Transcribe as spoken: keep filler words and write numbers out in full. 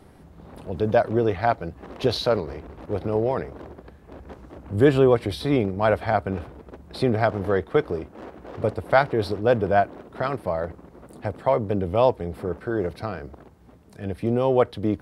Well, did that really happen just suddenly with no warning? Visually, what you're seeing might have happened, seemed to happen very quickly, but the factors that led to that crown fire have probably been developing for a period of time. And if you know what to be